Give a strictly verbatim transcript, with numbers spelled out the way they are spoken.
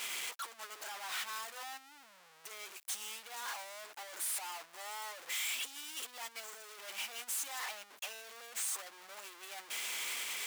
como lo trabajaron del Kira, oh, por favor. Y la neurodivergencia en él fue muy bien.